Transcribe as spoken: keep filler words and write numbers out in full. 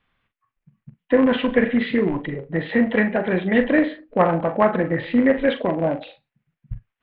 Té una superfície útil de cent trenta-tres metres, quaranta-quatre decímetres quadrats.